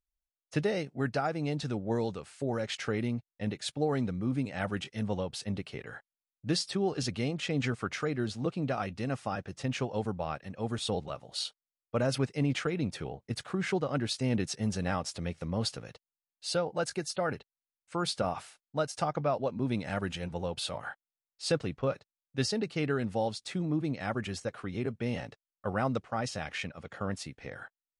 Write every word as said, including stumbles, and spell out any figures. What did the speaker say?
Today, we're diving into the world of Forex trading and exploring the Moving Average Envelopes Indicator. This tool is a game-changer for traders looking to identify potential overbought and oversold levels. But as with any trading tool, it's crucial to understand its ins and outs to make the most of it. So let's get started. First off, let's talk about what moving average envelopes are. Simply put, this indicator involves two moving averages that create a band around the price action of a currency pair.